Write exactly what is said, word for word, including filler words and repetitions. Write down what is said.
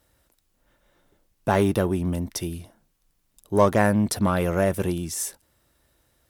Bide a wee minty, log in to my reveries.